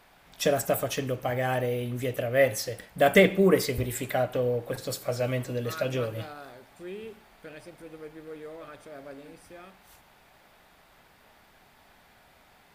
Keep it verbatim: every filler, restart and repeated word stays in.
ce la sta facendo pagare in vie traverse. Da te pure si è verificato questo sfasamento delle stagioni? Ah, qui, per esempio, dove vivo io ora, cioè a Valencia,